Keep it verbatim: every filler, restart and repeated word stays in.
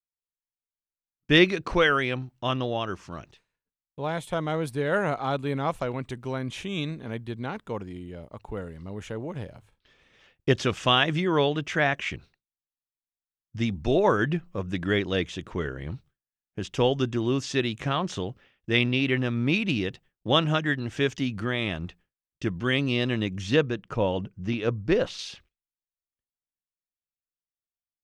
Big aquarium on the waterfront. The last time I was there, uh, oddly enough, I went to Glen Sheen, and I did not go to the uh, aquarium. I wish I would have. It's a five-year-old attraction. The board of the Great Lakes Aquarium has told the Duluth City Council they need an immediate one hundred fifty grand to bring in an exhibit called The Abyss.